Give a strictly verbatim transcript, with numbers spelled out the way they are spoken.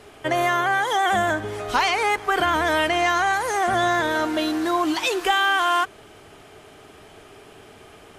हाय पुराणिया मैनू लहंगा